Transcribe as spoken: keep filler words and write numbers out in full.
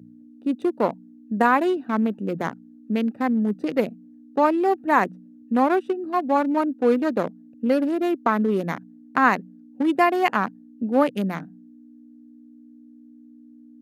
ᱠᱤᱪᱷᱩ ᱠᱚ ᱫᱟᱲᱮᱭ ᱦᱟᱢᱮᱴ ᱞᱮᱫᱟ, ᱢᱮᱱᱠᱷᱟᱱ ᱢᱩᱪᱟᱹᱫ ᱨᱮ ᱯᱚᱞᱞᱚᱵᱽ ᱨᱟᱡᱽ ᱱᱚᱨᱚᱥᱤᱝᱦᱚ ᱵᱚᱨᱢᱚᱱ ᱯᱳᱭᱞᱳ ᱫᱚ ᱞᱟᱹᱲᱦᱟᱹᱭ ᱨᱮᱭ ᱯᱟᱹᱰᱩᱭᱮᱱᱟ ᱟᱨ ᱦᱩᱭ ᱫᱟᱲᱮᱭᱟᱜᱼᱟ ᱜᱚᱡ ᱮᱱᱟ ᱾